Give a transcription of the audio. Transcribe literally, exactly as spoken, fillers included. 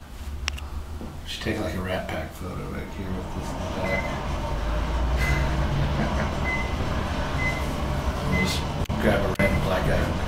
Should take like a Rat Pack photo right here with this in the back. Just grab a random black guy from the